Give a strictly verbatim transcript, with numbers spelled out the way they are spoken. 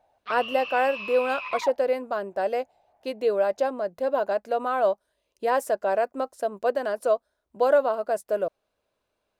आदल्या काळार देवळां अशे तरेन बांदताले की देवळाच्या मध्यभागांतलो माळो ह्या सकारात्मक संपदनाचो बरो वाहक आसतालो.